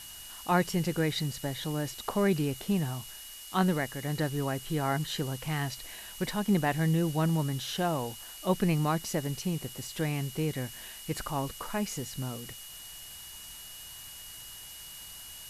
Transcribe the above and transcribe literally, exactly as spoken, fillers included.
Arts Integration Specialist Corey D'Aquino. On the record on W I P R, I'm Sheila Cast. We're talking about her new one-woman show, opening March seventeenth at the Strand Theater. It's called Crisis Mode.